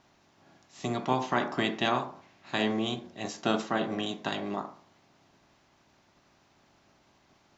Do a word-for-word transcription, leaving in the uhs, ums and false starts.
Singapore Fried Kway Tiao, Hae Mee and Stir Fried Mee Tai Mak